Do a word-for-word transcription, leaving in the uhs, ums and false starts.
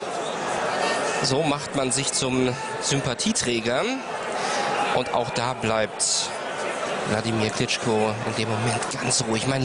So macht man sich zum Sympathieträger. Und auch da bleibt Wladimir Klitschko in dem Moment ganz ruhig. Mein